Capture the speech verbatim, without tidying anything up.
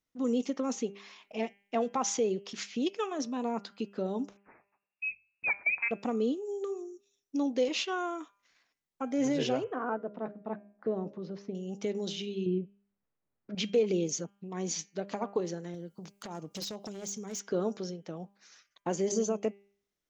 bonita. Então, assim, é, é um passeio que fica mais barato que campo. Para mim, não, não deixa a desejar Desejar. em nada para Campos, assim, em termos de, de beleza. Mas daquela coisa, né? Claro, o pessoal conhece mais Campos, então, às vezes até